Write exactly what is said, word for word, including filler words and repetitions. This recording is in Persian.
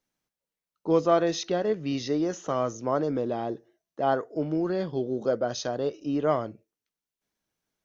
گزارشگر ویژهی سازمان ملل در امور حقوق بشر ایران